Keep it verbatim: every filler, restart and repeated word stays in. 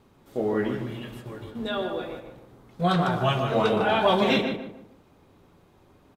forty. forty. No way. One lap. One lap. One lap. Well, we didn't.